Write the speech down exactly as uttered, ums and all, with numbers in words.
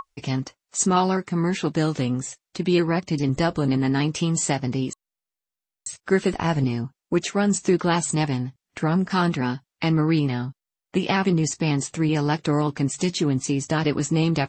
significant, smaller commercial buildings, to be erected in Dublin in the nineteen seventies. Griffith Avenue, which runs through Glasnevin, Drumcondra, and Marino. The avenue spans three electoral constituencies. It was named after